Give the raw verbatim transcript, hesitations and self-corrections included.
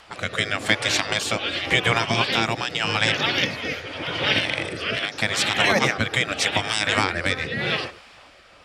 Qui in effetti ci ha messo più di una volta Romagnoli e anche rischiato qualcosa, per cui non ci può mai arrivare, vedi?